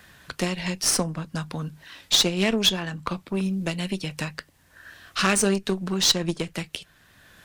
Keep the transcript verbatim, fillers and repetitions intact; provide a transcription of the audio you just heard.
terhet szombatnapon, se Jeruzsálem kapuin be ne vigyetek, házaitokból se vigyetek ki